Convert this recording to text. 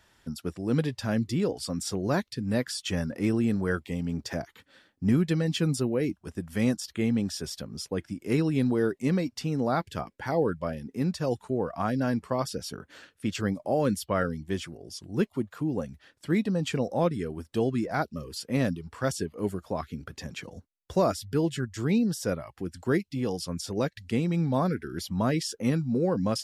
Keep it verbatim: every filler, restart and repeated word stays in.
with limited time deals on select next-gen Alienware gaming tech. New dimensions await with advanced gaming systems like the Alienware M eighteen laptop powered by an Intel Core i nine processor featuring awe-inspiring visuals, liquid cooling, three-dimensional audio with Dolby Atmos, and impressive overclocking potential. Plus, build your dream setup with great deals on select gaming monitors, mice, and more must